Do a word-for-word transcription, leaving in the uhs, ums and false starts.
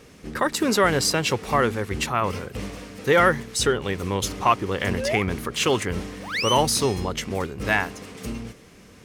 Cartoons are an essential part of every childhood. They are certainly the most popular entertainment for children, but also much more than that.